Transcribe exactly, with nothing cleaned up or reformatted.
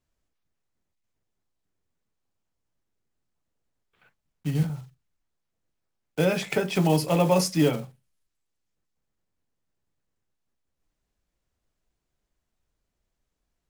Ja. Ash Ketchum aus Alabastia.